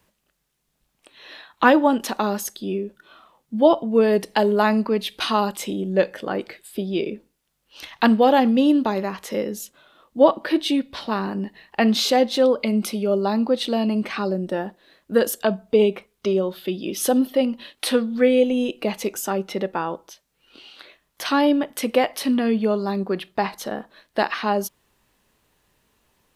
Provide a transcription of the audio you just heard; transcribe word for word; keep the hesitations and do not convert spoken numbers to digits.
I want to ask you, what would a language party look like for you? And what I mean by that is, what could you plan and schedule into your language learning calendar that's a big deal for you, something to really get excited about? Time to get to know your language better that has